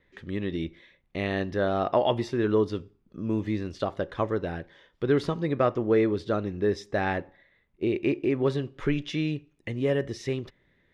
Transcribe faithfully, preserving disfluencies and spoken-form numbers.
community. And uh, obviously there are loads of movies and stuff that cover that. But there was something about the way it was done in this that it, it, it wasn't preachy, and yet at the same time,